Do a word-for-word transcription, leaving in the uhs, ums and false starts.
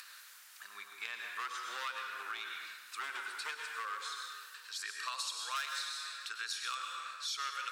And we begin in verse one and we'll read through to the tenth verse as the apostle writes to this young servant